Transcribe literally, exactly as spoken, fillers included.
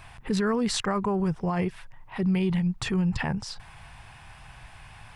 His early struggle with life had made him too intense.